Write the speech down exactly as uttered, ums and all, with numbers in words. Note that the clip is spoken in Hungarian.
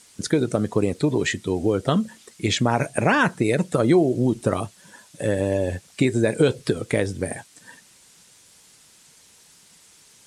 Ez között, amikor én tudósító voltam, és már rátért a jó útra kétezer-öttől kezdve